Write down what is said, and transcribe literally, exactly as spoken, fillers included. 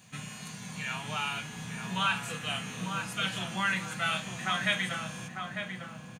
You know, uh, lots of them. Lots of special warnings about how heavy, how heavy,